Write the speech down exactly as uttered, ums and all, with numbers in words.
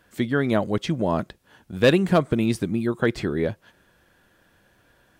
figuring out what you want, vetting companies that meet your criteria,